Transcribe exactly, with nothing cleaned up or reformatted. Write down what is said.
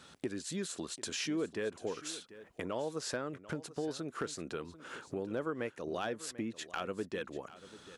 It is useless to shoe a dead horse, and all the sound principles in Christendom will never make a live speech out of a dead one.